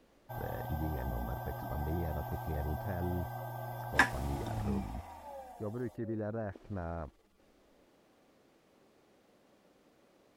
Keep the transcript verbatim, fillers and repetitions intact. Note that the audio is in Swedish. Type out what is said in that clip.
idén om att expandera till fler hotell, skapa nya rum. Jag brukar vilja räkna